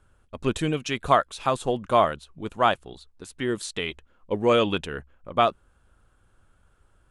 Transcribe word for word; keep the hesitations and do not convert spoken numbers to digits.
A platoon of Jaikark's household guards, with rifles, the spear of state, a royal litter, about